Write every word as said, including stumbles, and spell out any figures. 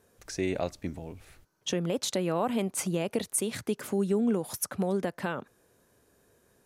gesehen als beim Wolf. Schon im letzten Jahr haben die Jäger die Sichtung von Jungluchs gemolden.